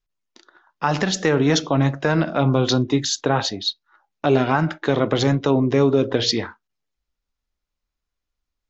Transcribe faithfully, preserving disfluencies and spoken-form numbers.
Altres teories connecten amb els antics tracis, al·legant que representa un déu de Tracià.